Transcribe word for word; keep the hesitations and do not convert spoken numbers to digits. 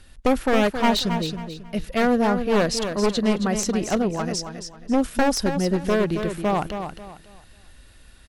Therefore I caution thee, if e'er thou hearest originate my city otherwise, no falsehood may the verity defraud.